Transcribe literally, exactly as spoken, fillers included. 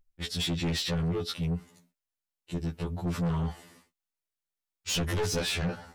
Wiesz, co się dzieje z ciałem ludzkim, kiedy to gówno przegryza się